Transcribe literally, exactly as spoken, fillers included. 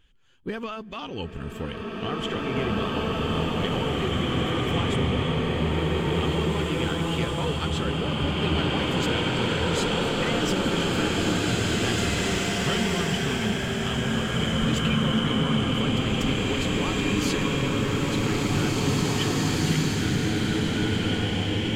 We have a bottle opener for you. Armstrong and Getty bottle opener. I'm one lucky guy. Kid. Oh, I'm sorry. More importantly, my wife is having to do herself as an official family. That's it. Brendan Armstrong, I'm one lucky guy. Please keep up the good work and fight to maintain the voice of watching and sitting.